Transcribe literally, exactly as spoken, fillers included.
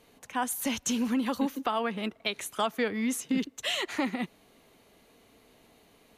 Podcast-Setting, das ich aufgebaut habe, extra für uns heute.